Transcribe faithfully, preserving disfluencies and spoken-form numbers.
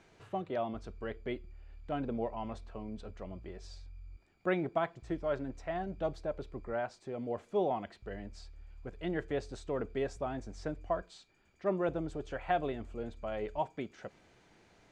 the funky elements of breakbeat down to the more ominous tones of drum and bass. Bringing it back to two thousand ten, dubstep has progressed to a more full-on experience, with in-your-face distorted bass lines and synth parts, drum rhythms which are heavily influenced by offbeat trip.